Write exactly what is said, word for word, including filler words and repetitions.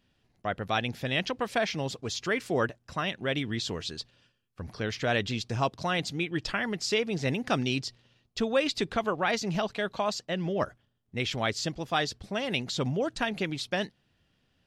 by providing financial professionals with straightforward, client-ready resources. From clear strategies to help clients meet retirement savings and income needs to ways to cover rising healthcare costs and more, Nationwide simplifies planning so more time can be spent